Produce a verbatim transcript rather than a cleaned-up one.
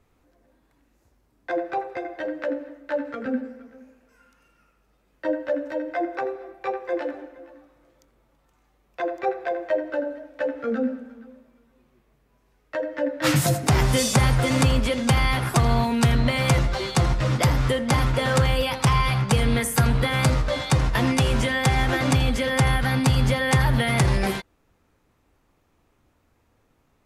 Doctor, doctor, need you back home in bed. Doctor, doctor, where you at? Give me something. I need your love, I need your love, I need your loving.